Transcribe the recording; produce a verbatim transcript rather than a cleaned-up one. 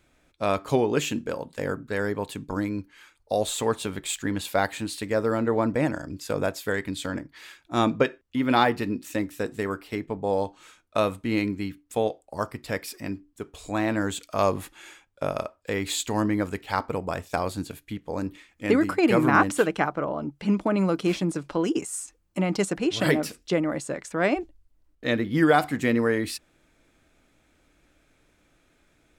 uh, coalition build. They're they're able to bring all sorts of extremist factions together under one banner. And so that's very concerning. Um, but even I didn't think that they were capable of being the full architects and the planners of uh, a storming of the Capitol by thousands of people. And, and they were the creating maps of the Capitol and pinpointing locations of police in anticipation right. of January sixth, right? And a year after January